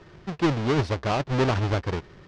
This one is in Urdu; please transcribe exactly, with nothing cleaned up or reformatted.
کے لیے زکات میں لاحظہ کرے۔